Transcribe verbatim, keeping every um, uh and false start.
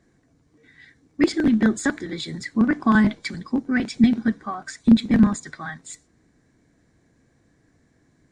Recently built subdivisions were required to incorporate neighborhood parks into their master plans.